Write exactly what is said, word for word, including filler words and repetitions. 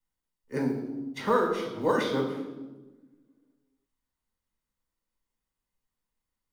In church worship,